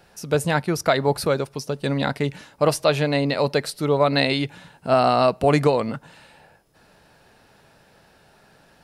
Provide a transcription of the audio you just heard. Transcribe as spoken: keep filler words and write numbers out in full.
Bez nějakého skyboxu je to v podstatě jenom nějaký roztažený, neotexturovaný uh, polygon.